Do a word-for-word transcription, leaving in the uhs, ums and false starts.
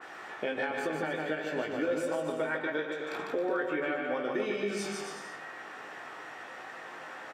and have some kind of connection like this on the back of it, or if you have one of these,